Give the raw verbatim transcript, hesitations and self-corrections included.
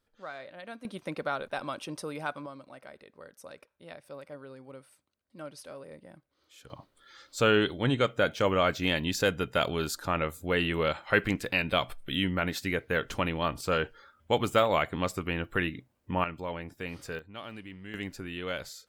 Right. And I don't think you think about it that much until you have a moment like I did where it's like, yeah, I feel like I really would have noticed earlier. Yeah. Sure. So when you got that job at I G N, you said that that was kind of where you were hoping to end up, but you managed to get there at twenty-one. So what was that like? It must have been a pretty mind-blowing thing to not only be moving to the U S,